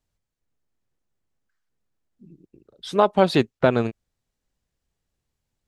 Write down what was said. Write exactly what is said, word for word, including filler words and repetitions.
수납할 수 있다는